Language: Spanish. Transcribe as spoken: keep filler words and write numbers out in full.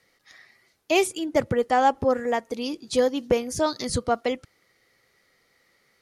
Es interpretada por la actriz Jodi Benson en su papel principal.